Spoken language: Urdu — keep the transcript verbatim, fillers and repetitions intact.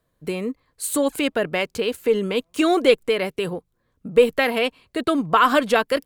دن صوفے پر بیٹھے فلمیں کیوں دیکھتے رہتے ہو؟ بہتر ہے کہ تم باہر جا کر